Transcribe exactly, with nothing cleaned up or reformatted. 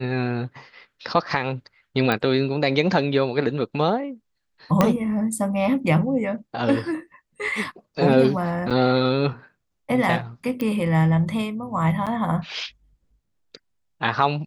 ờ, khó khăn, nhưng mà tôi cũng đang dấn thân vô một cái lĩnh vực mới. Ủa vậy hả? Sao nghe hấp dẫn quá vậy? Ừ. Ủa nhưng Ừ. mà ờ, ấy là Sao? cái kia thì là làm thêm ở ngoài thôi hả? À không,